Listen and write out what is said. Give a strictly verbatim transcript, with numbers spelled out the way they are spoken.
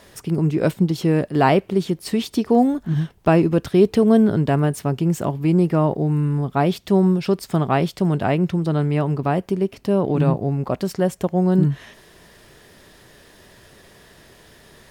Es ging um die öffentliche leibliche Züchtigung mhm. bei Übertretungen. Und damals war, ging es auch weniger um Reichtum, Schutz von Reichtum und Eigentum, sondern mehr um Gewaltdelikte oder mhm. um Gotteslästerungen. Mhm.